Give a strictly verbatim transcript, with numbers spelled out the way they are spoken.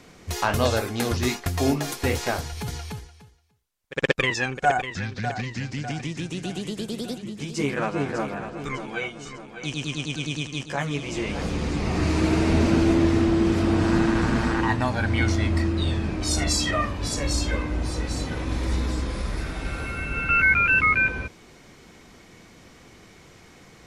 Another Music punt t k presenta D J Radar produeix i Kanye D J. Another Music in session, session, session.